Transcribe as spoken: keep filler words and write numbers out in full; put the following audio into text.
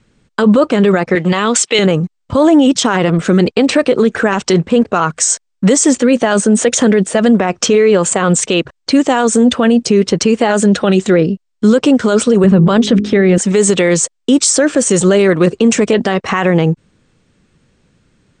A book and a record now spinning, pulling each item from an intricately crafted pink box. This is three thousand six hundred seven Bacterial Soundscape, two thousand twenty-two to two thousand twenty-three. Looking closely with a bunch of curious visitors, each surface is layered with intricate dye patterning.